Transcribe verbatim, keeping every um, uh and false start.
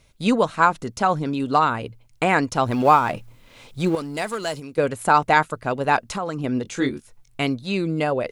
You will have to tell him you lied, and tell him why. You will never let him go to South Africa without telling him the truth, and you know it.